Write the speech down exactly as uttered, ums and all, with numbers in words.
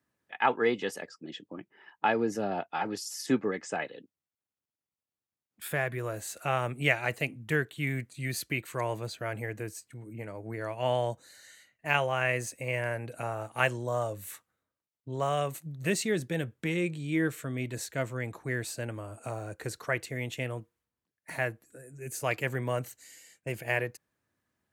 outrageous exclamation point. I was uh I was super excited. Fabulous. Um, yeah, I think Dirk, you you speak for all of us around here. That's you know, we are all allies, and uh, I love love. This year has been a big year for me discovering queer cinema because Criterion Channel had it's like every month they've added